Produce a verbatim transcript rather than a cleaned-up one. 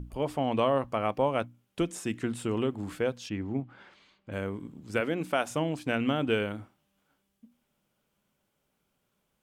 profondeur par rapport à toutes ces cultures-là que vous faites chez vous. Euh, vous avez une façon, finalement, de...